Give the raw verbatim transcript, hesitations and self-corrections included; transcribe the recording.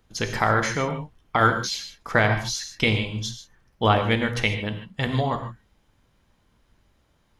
It's a car show, arts, crafts, games, live entertainment, and more.